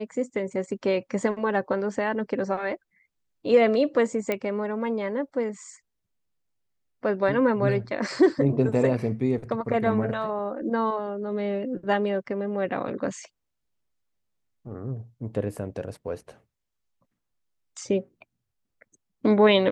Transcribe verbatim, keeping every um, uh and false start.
existencia, así que que se muera cuando sea, no quiero saber. Y de mí, pues si sé que muero mañana, pues, pues bueno, me muero y No, ya. lo No sé, intentaré sin pedir tu como que propia no, muerte. no, no, no me da miedo que me muera o algo así. Mm, interesante respuesta. Sí. Bueno,